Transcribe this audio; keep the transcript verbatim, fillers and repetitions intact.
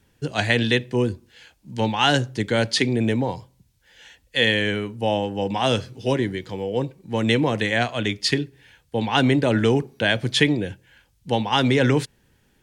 at have en let båd, hvor meget det gør tingene nemmere. Øh, hvor, hvor meget hurtigere vi kommer rundt, hvor nemmere det er at lægge til, hvor meget mindre load der er på tingene, hvor meget mere luft